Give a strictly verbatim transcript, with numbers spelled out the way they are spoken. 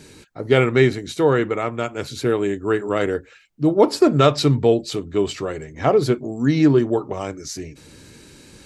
I've got an amazing story, but I'm not necessarily a great writer. The, what's the nuts and bolts of ghostwriting? How does it really work behind the scenes?